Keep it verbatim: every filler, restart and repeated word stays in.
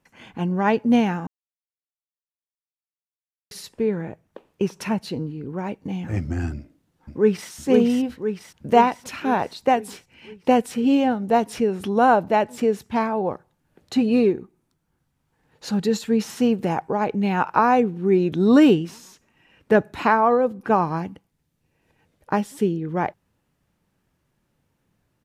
And right now, Spirit is touching you right now. Amen. Receive Re- that touch. That's, that's Him. That's His love. That's His power to you. So just receive that right now. I release the power of God. I see you right